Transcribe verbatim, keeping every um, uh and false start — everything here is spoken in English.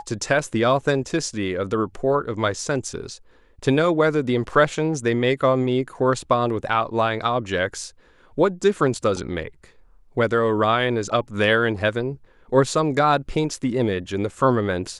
to test the authenticity of the report of my senses, to know whether the impressions they make on me correspond with outlying objects. What difference does it make, whether Orion is up there in heaven, or some god paints the image in the firmament